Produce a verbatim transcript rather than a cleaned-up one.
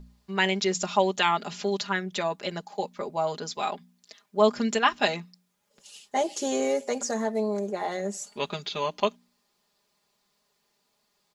manages to hold down a full-time job in the corporate world as well. Welcome, Dolapo. Thank you. Thanks for having me, guys. Welcome to our podcast.